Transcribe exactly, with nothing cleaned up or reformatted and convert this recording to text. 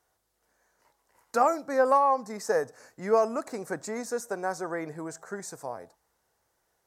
Don't be alarmed, he said. You are looking for Jesus the Nazarene who was crucified.